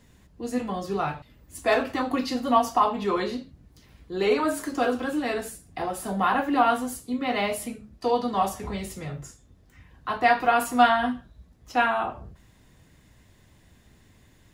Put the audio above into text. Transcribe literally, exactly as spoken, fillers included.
os irmãos Vilar. Espero que tenham curtido o nosso papo de hoje. Leiam as escritoras brasileiras, elas são maravilhosas e merecem todo o nosso reconhecimento. Até a próxima! Tchau!